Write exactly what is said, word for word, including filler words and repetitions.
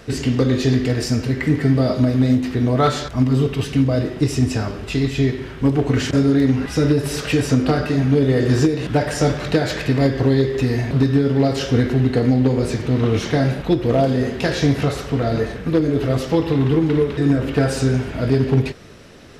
Schimbările cele care sunt trecând cândva mai înainte prin oraș, am văzut o schimbare esențială, ceea ce mă bucur și vă dorim să aveți succes în toate noi realizări. Dacă s-ar putea și câteva proiecte de derulat și cu Republica Moldova, sectorul Rășcani, culturale, chiar și infrastructurale, în domeniul transportului, drumurilor, ne-ar putea să avem puncte.